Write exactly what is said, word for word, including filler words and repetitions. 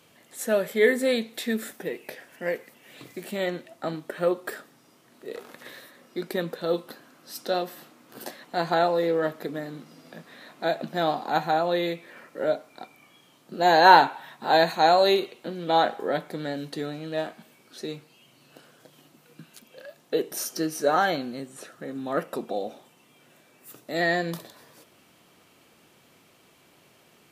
So here's a toothpick, right? You can um poke, you can poke stuff. I highly recommend. I, no, I highly, re nah, I highly not recommend doing that. See, its design is remarkable, and